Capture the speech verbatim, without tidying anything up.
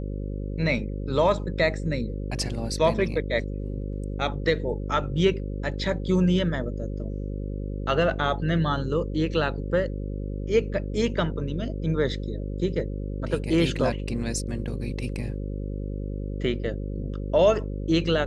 नहीं, लॉस पे टैक्स नहीं है। अच्छा, लॉस प्रॉफिट पे टैक्स। अब देखो, अब ये अच्छा क्यों नहीं है मैं बताता हूँ। अगर आपने मान लो एक लाख रुपए एक एक कंपनी में इन्वेस्ट किया, ठीक है, मतलब एक लाख की इन्वेस्टमेंट हो गई, ठीक है ठीक है, और एक लाख